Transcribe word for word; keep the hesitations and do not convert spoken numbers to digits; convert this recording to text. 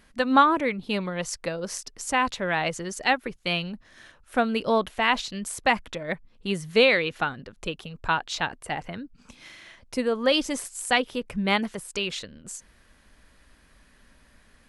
The modern humorous ghost satirizes everything from the old-fashioned specter, he's very fond of taking pot shots at him, to the latest psychic manifestations.